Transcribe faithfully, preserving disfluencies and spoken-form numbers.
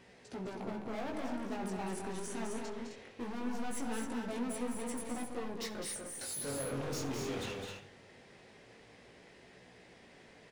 Também concorda as unidades básicas de saúde e vamos vacinar também nas residências terapêuticas.